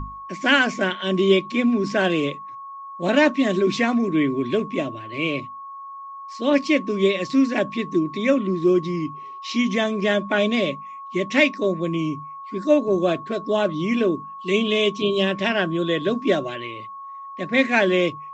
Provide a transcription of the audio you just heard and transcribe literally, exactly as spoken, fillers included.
အစအစအန္တရာယ်ကင်းမှုစတဲ့ဝါဒဖြန့်လှုပ်ရှားမှုတွေကိုလုပ်ပြပါတယ်။စောချစ်သူရဲ့အစုစပ်ဖြစ်သူတရုတ်လူဆိုးကြီးရှီဂျန်ဂျန်ပိုင်နဲ့ရထိုက်ကုမ္ပဏီရွှေကုတ်ကိုကထွက်သွားပြီလို့လိန်လေကျင်ညာထားတာမျိုးလည်းလုပ်ပြပါတယ်။တစ်ဖက်ကလည်း